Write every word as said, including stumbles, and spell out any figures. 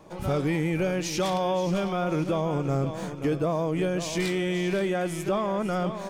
فقیر شاه مردانم، گدای شیر یزدانم،